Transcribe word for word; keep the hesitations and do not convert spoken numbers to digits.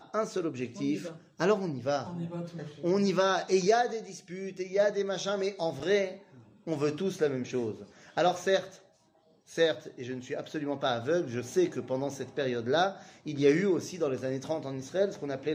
un seul objectif, on alors on y va. On y va, on y va. Et il y a des disputes, et il y a des machins, mais en vrai, on veut tous la même chose. Alors certes, certes, et je ne suis absolument pas aveugle, je sais que pendant cette période-là, il y a eu aussi dans les années trente en Israël ce qu'on appelait